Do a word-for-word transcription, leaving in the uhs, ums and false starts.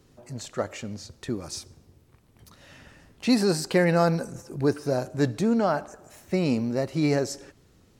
instructions to us. Jesus is carrying on with uh, the do not theme that he has